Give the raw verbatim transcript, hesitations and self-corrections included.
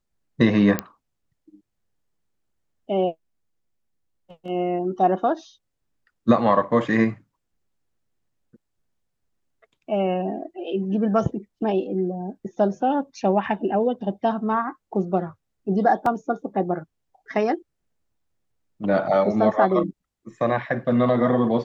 ايه هي؟ آه، آه، متعرفهاش. لا، ما اعرفهاش. ايه هي؟ آه، تجيب البصل، اسمها ايه ال- الصلصة، تشوحها في الأول، تحطها مع كزبرة. دي بقى طعم الصلصة بتاعت بره. تخيل. لا، اول مره والصلصة عادية. اعرف. بس انا احب ان انا اجرب الوصفه